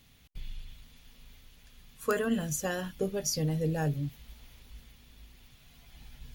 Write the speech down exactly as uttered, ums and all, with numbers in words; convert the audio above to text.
Fueron lanzadas dos versiones del álbum.